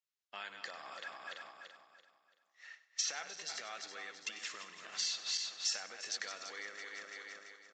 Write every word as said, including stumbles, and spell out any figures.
I'm God. Sabbath is God's way of dethroning us. Sabbath is God's way of